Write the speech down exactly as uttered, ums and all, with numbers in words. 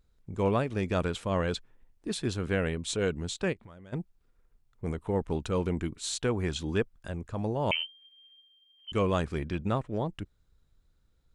Golightly got as far as, "This is a very absurd mistake, my men," when the corporal told him to stow his lip and come along. Golightly did not want to.